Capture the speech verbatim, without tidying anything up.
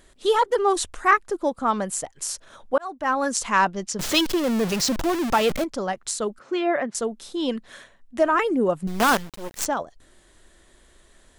He had the most practical common sense, well-balanced habits of thinking and living supported by an intellect so clear and so keen that I knew of none to excel it.